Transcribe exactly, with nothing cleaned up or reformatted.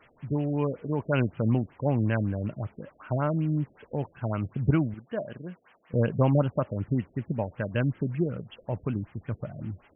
då råkar han ut för en motgång, nämligen att hans och hans broder, de hade satt en tidskrift tillbaka, den förbjöds av politiska skäl.